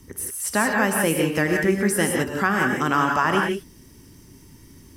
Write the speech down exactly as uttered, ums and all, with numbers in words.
Start by saving thirty-three percent with Prime on all body,